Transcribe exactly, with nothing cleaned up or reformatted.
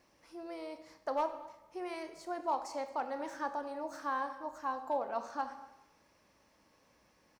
พี่เมย์แต่ว่าพี่เมย์ช่วยบอกเชฟก่อนได้ไหมคะตอนนี้ลูกค้าลูกค้าโกรธแล้วค่ะ